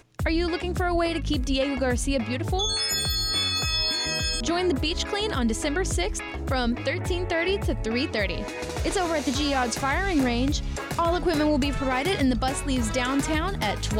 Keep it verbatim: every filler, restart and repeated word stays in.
Are you looking for a way to keep Diego Garcia beautiful? Join the Beach Clean on December sixth from thirteen thirty to three thirty. It's over at the Geodes firing range. All equipment will be provided and the bus leaves downtown at twelve.